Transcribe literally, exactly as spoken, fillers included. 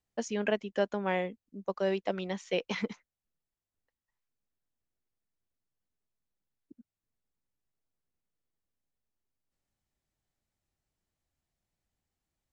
así un ratito a tomar un poco de vitamina C.